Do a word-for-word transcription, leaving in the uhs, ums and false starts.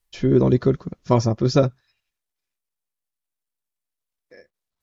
tu veux, dans l'école, quoi. Enfin, c'est un peu ça.